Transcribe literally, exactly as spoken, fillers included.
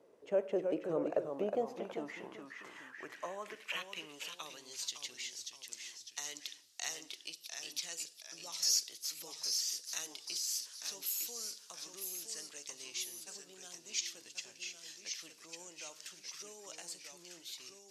Church has become a big institution with all the trappings of an institution, and and it it has lost its focus and is so full of rules and regulations. That would be my wish for the church, that would grow and love, to grow as a community.